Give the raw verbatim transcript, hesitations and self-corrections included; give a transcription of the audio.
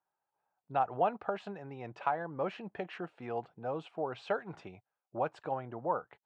Not one person in the entire motion picture field knows for a certainty what's going to work,